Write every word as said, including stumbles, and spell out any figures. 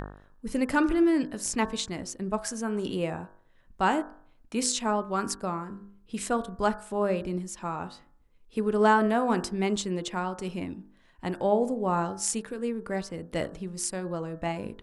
With an accompaniment of snappishness and boxes on the ear, but, this child once gone, he felt a black void in his heart. He would allow no one to mention the child to him, and all the while secretly regretted that he was so well obeyed.